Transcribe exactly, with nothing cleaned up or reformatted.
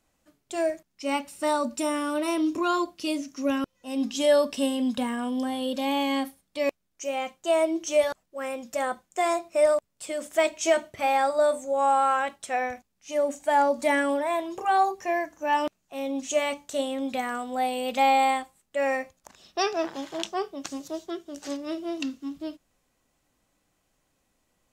Jack fell down and broke his ground, and Jill came down late after. Jack and Jill went up the hill to fetch a pail of water. Jill fell down and broke her ground, and Jack came down late after.